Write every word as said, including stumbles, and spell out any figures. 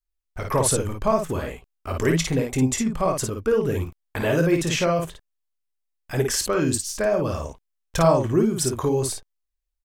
a crossover pathway, a bridge connecting two parts of a building, an elevator shaft, an exposed stairwell, tiled roofs of course,